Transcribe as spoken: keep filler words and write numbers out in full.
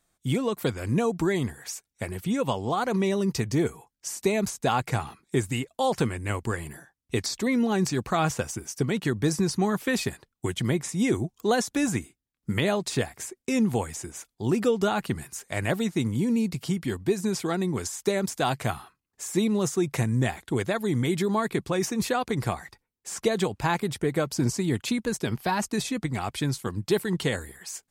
You look for the no-brainers, and if you have a lot of mailing to do, Stamps dot com is the ultimate no-brainer. It streamlines your processes to make your business more efficient, which makes you less busy. Mail checks, invoices, legal documents, and everything you need to keep your business running with Stamps dot com. Seamlessly connect with every major marketplace and shopping cart. Schedule package pickups and see your cheapest and fastest shipping options from different carriers.